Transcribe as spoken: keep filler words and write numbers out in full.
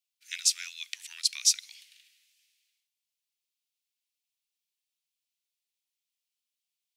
and is available at Performance Bicycle.